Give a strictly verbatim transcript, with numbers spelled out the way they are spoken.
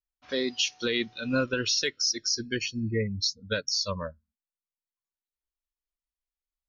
Page played another six exhibition games that summer.